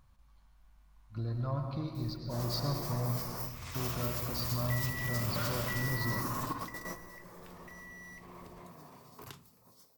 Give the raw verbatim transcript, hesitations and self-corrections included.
Glenorchy is also home to the Tasmania Transport Museum.